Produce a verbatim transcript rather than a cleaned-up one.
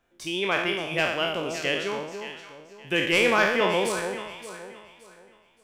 team I think we have left on the schedule. The game I feel most